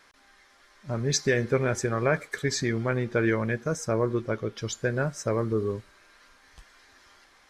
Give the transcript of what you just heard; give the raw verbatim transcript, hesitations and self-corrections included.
Amnistia Internazionalak krisi humanitario honetaz zabaldutako txostena zabaldu du.